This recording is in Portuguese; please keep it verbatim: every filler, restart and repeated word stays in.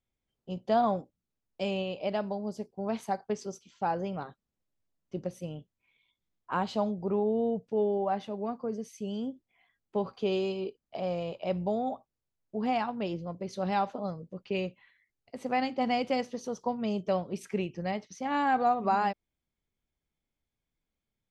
Então, é, era bom você conversar com pessoas que fazem lá. Tipo assim, acha um grupo, acha alguma coisa assim, porque é, é bom o real mesmo, uma pessoa real falando, porque você vai na internet e aí as pessoas comentam escrito, né? Tipo assim, ah, blá blá blá,